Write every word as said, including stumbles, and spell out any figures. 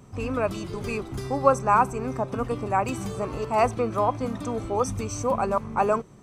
Team Ravi Dubey, who was last in Khatron Ke Khiladi season eight, has been dropped in to host this show along along